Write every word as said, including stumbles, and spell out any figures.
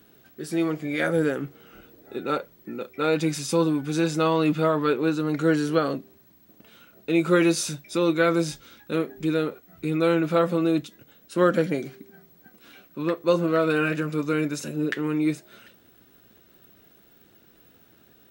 Yes, anyone can gather them. It not, not, not it takes a soul to possess not only power, but wisdom and courage as well. Any courageous soul gathers them to them can learn a powerful new sword technique. Both my brother and I dreamt of learning this technique in one youth.